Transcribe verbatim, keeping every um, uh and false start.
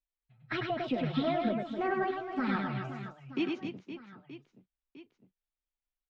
I bet your hair would smell like flowers. It's, it's, it's, it's, it's.